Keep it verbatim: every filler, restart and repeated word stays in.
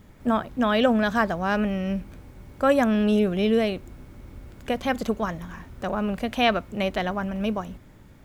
น้อยน้อยลงแล้วค่ะแต่ว่ามันก็ยังมีอยู่เรื่อยๆก็แทบจะทุกวันนะคะแต่ว่ามันแค่แค่แบบในแต่ละวันมันไม่บ่อย